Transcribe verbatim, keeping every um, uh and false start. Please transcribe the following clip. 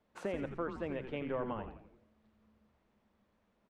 saying the first thing that came to our mind.